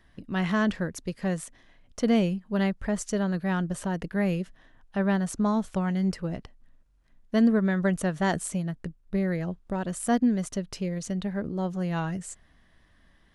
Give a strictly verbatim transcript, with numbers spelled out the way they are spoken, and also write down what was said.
My hand hurts because today, when I pressed it on the ground beside the grave, I ran a small thorn into it. Then the remembrance of that scene at the burial brought a sudden mist of tears into her lovely eyes.